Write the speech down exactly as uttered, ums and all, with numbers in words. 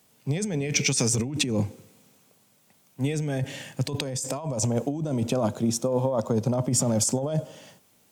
Nie sme niečo, čo sa zrútilo. Nie sme, toto je stavba, sme údami tela Kristovho, ako je to napísané v slove.